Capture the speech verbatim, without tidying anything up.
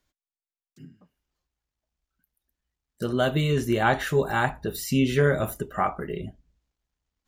The levy is the actual act of seizure of the property.